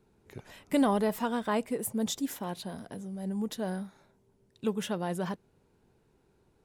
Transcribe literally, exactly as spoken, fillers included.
Genau, der Pfarrer Reike ist mein Stiefvater. Also meine Mutter logischerweise hat